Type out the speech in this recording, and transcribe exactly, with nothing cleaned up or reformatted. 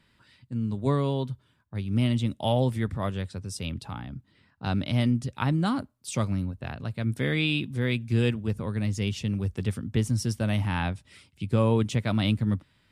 in the world? Are you managing all of your projects at the same time? Um, and I'm not struggling with that. Like, I'm very, very good with organization with the different businesses that I have. If you go and check out my income report,